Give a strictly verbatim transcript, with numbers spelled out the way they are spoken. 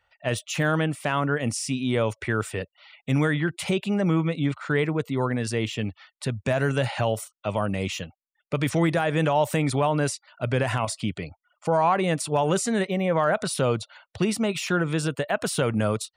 as chairman, founder, and C E O of PeerFit, and where you're taking the movement you've created with the organization to better the health of our nation. But before we dive into all things wellness, a bit of housekeeping. For our audience, while listening to any of our episodes, please make sure to visit the episode notes